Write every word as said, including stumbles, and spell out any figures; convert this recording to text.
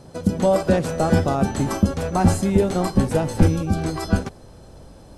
modesta parte, mas se eu não desafinho,